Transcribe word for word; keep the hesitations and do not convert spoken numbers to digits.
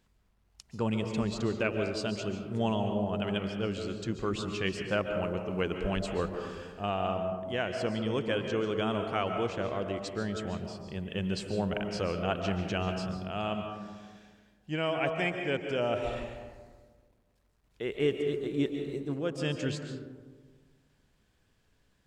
going against Tony Stewart, that was essentially one-on-one. I mean, that was that was just a two-person chase at that point with the way the points were. Um, yeah, so I mean, you look at it, Joey Logano, Kyle Busch are the experienced ones in, in this format, so not Jimmy Johnson. Um, you know, I think that uh, it, it, it, it, what's interesting,